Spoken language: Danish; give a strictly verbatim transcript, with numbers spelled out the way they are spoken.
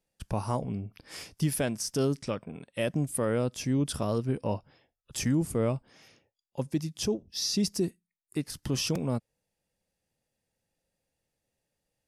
på havnen. De fandt sted klokken atten fyrre, tyve tredive og tyve fyrre, og ved de to sidste eksplosioner